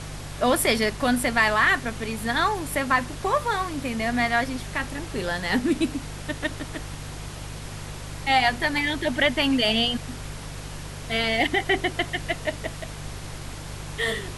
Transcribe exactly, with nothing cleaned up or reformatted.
Ou seja, quando você vai lá pra prisão, você vai pro povão, entendeu? É melhor a gente ficar tranquila, né, amiga? É, eu também não tô pretendendo. É.